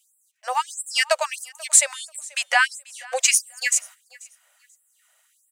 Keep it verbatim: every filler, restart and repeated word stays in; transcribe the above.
Nos vamos yendo con nuestro próximo invitado. Muchísimas gracias.